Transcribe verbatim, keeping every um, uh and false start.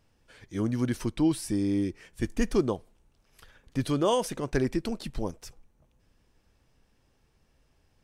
Et au niveau des photos, c'est étonnant. Étonnant, c'est quand t'as les tétons qui pointent.